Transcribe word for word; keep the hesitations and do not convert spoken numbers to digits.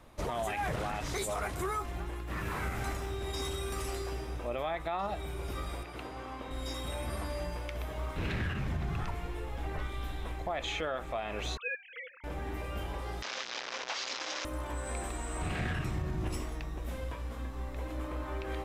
Not like the last one. What do I got? Quite sure if I understand.